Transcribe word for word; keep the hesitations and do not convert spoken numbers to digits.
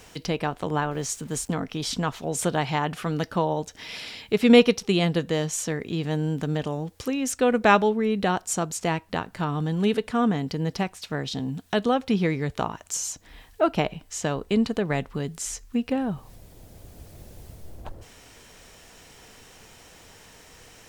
to take out the loudest of the snorky snuffles that I had from the cold. If you make it to the end of this, or even the middle, please go to babbleread dot substack dot com and leave a comment in the text version. I'd love to hear your thoughts. Okay, so into the redwoods we go.